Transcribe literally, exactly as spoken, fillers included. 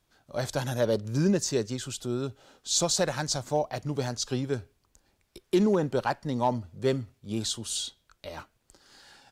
Og efter han havde været vidne til, at Jesus døde, så satte han sig for, at nu vil han skrive endnu en beretning om, hvem Jesus er.